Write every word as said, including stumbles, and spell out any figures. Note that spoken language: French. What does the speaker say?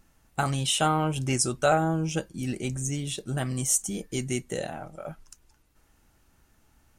En échange des otages, il exige l'amnistie et des terres.